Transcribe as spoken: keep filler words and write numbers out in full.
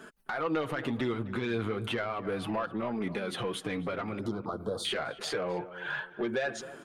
I don't know if I can do as good of a job as Mark normally does hosting, but I'm going to give it my best shot. So with that